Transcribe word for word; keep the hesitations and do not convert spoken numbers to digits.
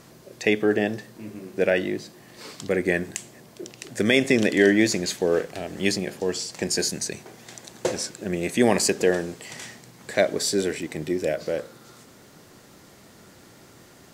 tapered end mm-hmm. that I use. But again, the main thing that you're using is for um, using it for consistency. It's, I mean, if you want to sit there and cut with scissors, you can do that, but